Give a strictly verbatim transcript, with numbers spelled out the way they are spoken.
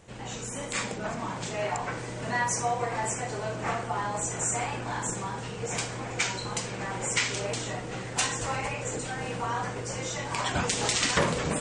She sits in Beaumont jail. The Max forward has kept a low profile since saying last month he isn't comfortable talking about the situation. Last Friday, his attorney filed a petition on